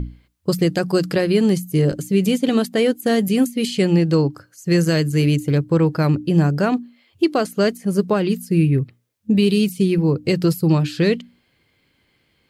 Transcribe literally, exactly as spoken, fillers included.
После такой откровенности свидетелем остается один священный долг – связать заявителя по рукам и ногам и послать за полицию. Берите его, это сумасшедший.